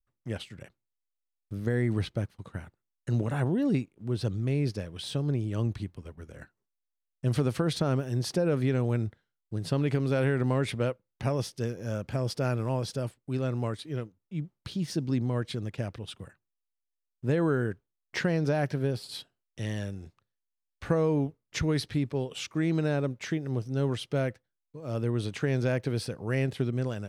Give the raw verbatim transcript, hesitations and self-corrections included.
yesterday. Very respectful crowd. And what I really was amazed at was so many young people that were there. And for the first time, instead of, you know, when when somebody comes out here to march about Palestine, uh, Palestine and all this stuff, we let them march, you know, you peaceably march in the Capitol Square. There were trans activists and pro-choice people screaming at them, treating them with no respect. Uh, there was a trans activist that ran through the middle and